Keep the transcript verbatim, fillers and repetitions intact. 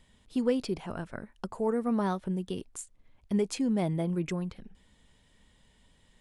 He waited, however, a quarter of a mile from the gates, and the two men then rejoined him.